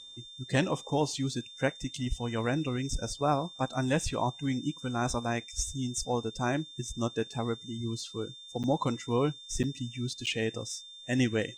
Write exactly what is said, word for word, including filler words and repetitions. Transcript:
You can of course use it practically for your renderings as well, but unless you are doing equalizer-like scenes all the time, it's not that terribly useful. For more control, simply use the shaders. Anyway,